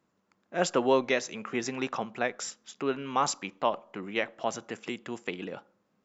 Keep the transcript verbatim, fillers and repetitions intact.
As the world gets increasingly complex, students must be taught to react positively to failure.